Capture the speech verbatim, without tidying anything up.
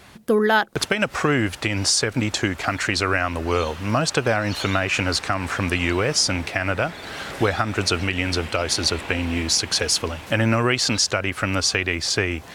தெரிவித்துள்ளார். It's been approved in seventy-two countries around the world. Most of our information has come from the U S and Canada, where hundreds of millions of doses have been used successfully. And in a recent study from the C D C,